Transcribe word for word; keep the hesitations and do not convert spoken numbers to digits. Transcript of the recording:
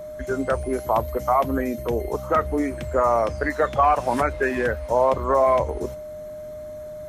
जिनका कोई हिसाब किताब नहीं, तो उसका कोई तरीकाकार होना चाहिए और